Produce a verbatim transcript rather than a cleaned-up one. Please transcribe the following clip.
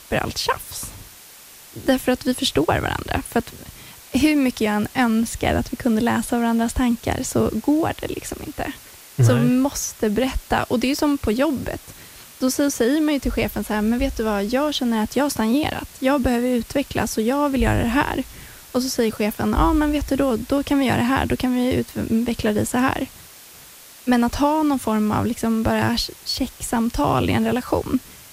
allt tjafs. Därför att vi förstår varandra. För att hur mycket jag än önskar att vi kunde läsa varandras tankar så går det liksom inte. Nej. Så vi måste berätta. Och det är ju som på jobbet. Då säger man ju till chefen så här, men vet du vad, jag känner att jag har stagnerat. Jag behöver utvecklas och jag vill göra det här. Och så säger chefen, ja men vet du då, då kan vi göra det här. Då kan vi utveckla det så här. Men att ha någon form av liksom bara checksamtal i en relation.